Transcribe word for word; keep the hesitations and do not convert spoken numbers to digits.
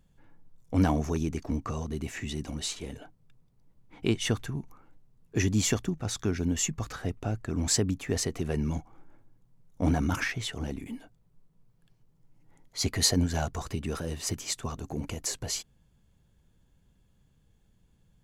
On a envoyé des Concorde et des fusées dans le ciel. Et surtout, je dis surtout parce que je ne supporterais pas que l'on s'habitue à cet événement, on a marché sur la Lune. C'est que ça nous a apporté du rêve, cette histoire de conquête spatiale.